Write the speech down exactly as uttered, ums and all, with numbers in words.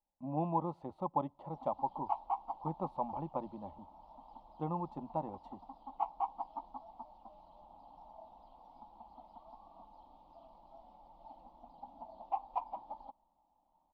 ମୁଁ ମୋର ଶେଷ ପରୀକ୍ଷାର ଚାପକୁ ହୁଏତ ସମ୍ଭାଳି ପାରିବି ନାହିଁ, ତେଣୁ ମୁଁ ଚିନ୍ତାରେ ଅଛି।